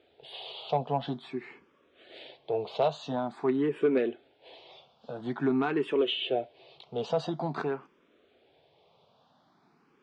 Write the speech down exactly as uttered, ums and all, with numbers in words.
s'enclencher dessus. Donc ça, c'est un foyer femelle, euh, vu que le mâle est sur la chicha. Mais ça, c'est le contraire.